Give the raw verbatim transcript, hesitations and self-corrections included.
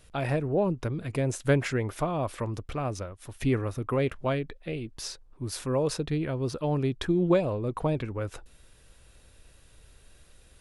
I had warned them against venturing far from the plaza for fear of the great white apes, whose ferocity I was only too well acquainted with.